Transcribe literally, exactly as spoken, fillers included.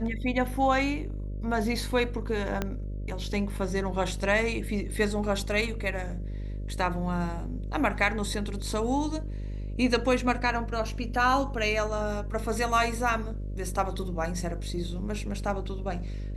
A minha filha foi, mas isso foi porque hum, eles têm que fazer um rastreio, fi- fez um rastreio que era que estavam a, a marcar no centro de saúde e depois marcaram para o hospital para ela para fazer lá o exame, ver se estava tudo bem, se era preciso, mas, mas estava tudo bem.